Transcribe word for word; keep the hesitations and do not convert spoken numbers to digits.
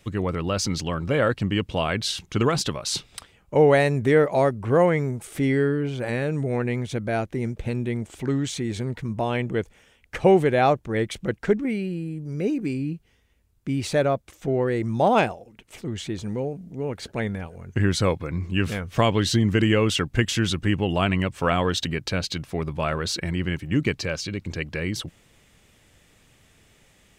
Look at whether lessons learned there can be applied to the rest of us. Oh, and there are growing fears and warnings about the impending flu season combined with COVID outbreaks. But could we maybe be set up for a mild flu season? We'll we'll explain that one. Here's hoping. You've yeah. probably seen videos or pictures of people lining up for hours to get tested for the virus. And even if you do get tested, it can take days.